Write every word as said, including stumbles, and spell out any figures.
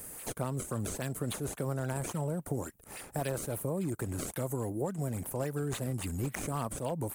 comes from San Francisco International Airport. At S F O, you can discover award-winning flavors and unique shops all before